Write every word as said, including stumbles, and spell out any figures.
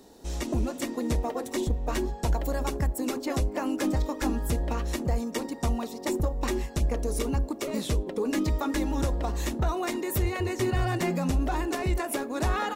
Unoti kunyepa wati kushupa pakapfura vakadzi unocheuka ungatyatywa kamutsipa ndaimboti pamwe zvichastopa tikatozona kuti izvo utone chipambi muropa pamwe ndisiya ndichirara ndega mumba ndaitadza kurara.